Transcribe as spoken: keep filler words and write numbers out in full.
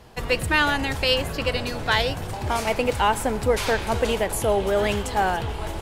With a big smile on their face to get a new bike. Um, I think it's awesome to work for a company that's so willing to